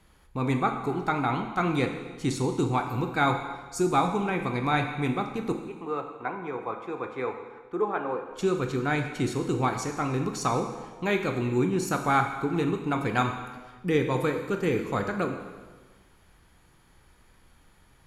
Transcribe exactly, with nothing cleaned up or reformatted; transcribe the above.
Mà miền Bắc cũng tăng nắng, tăng nhiệt, chỉ số tử ngoại ở mức cao. Dự báo hôm nay và ngày mai, miền Bắc tiếp tục ít mưa, nắng nhiều vào trưa và chiều. Thủ đô Hà Nội, trưa và chiều nay, chỉ số tử ngoại sẽ tăng lên mức sáu, ngay cả vùng núi như Sapa cũng lên mức năm phẩy năm. Để bảo vệ cơ thể khỏi tác động